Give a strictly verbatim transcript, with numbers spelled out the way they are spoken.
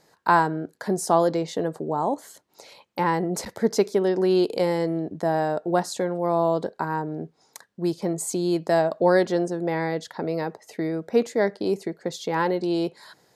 um, consolidation of wealth, and particularly in the Western world, um, we can see the origins of marriage coming up through patriarchy, through Christianity.